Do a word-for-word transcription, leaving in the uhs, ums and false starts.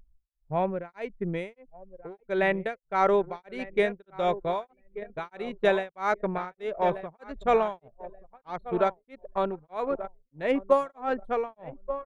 हम राति में ओकलैंडक कारोबारी केंद्र दऽ कऽ गाड़ी चलयबाक मादे असहज छलहुँ आ सुरक्षित अनुभव नहि कऽ रहल छलहुँ।